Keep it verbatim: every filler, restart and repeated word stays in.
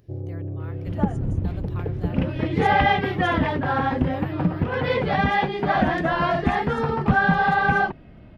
They're in the market. It's, it's another part of that.